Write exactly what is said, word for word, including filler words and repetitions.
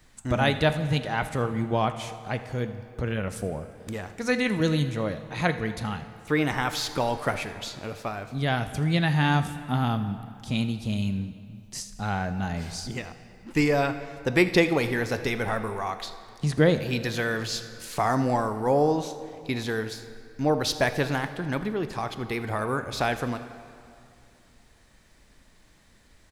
But mm-hmm. I definitely think after a rewatch, I could put it at a four. Yeah. Because I did really enjoy it. I had a great time. Three and a half skull crushers out of five. Yeah, three and a half um, candy cane uh, knives. Yeah. The uh, the big takeaway here is that David Harbour rocks. He's great. He deserves far more roles. He deserves more respect as an actor. Nobody really talks about David Harbour aside from like